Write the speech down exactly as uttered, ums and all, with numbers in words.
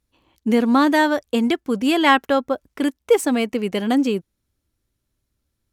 നിർമ്മാതാവ് എൻറെ പുതിയ ലാപ്ടോപ്പ് കൃത്യസമയത്ത് വിതരണം ചെയ്തു.